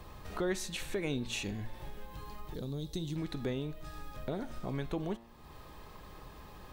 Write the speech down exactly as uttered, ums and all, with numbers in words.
Curse diferente. Eu não entendi muito bem. Hã? Aumentou muito.